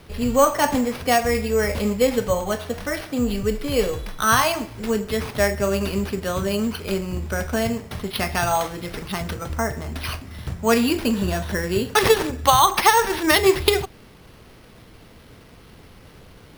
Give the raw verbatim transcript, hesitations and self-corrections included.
If you woke up and discovered you were invisible, what's the first thing you would do? I would just start going into buildings in Brooklyn to check out all the different kinds of apartments. What are you thinking of, Kirby? I'm just ball cap as many people.